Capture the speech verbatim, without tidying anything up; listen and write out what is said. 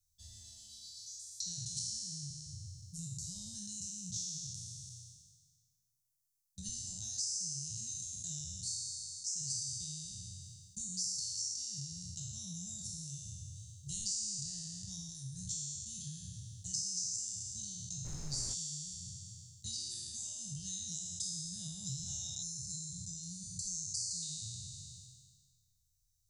Chapter seven, The Culminating Check. Before I say anything else, said Sophia, who was still standing upon the hearthrug, gazing down upon their wretched Peter as he sat huddled up in his chair, you would probably like to know how I came to follow you to that steamer.